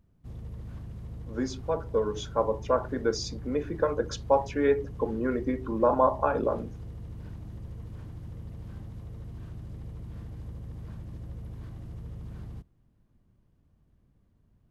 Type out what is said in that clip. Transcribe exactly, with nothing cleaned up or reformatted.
These factors have attracted a significant expatriate community to Lamma Island.